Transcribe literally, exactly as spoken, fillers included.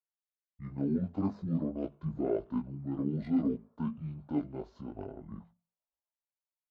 Inoltre furono attivate numerose rotte internazionali.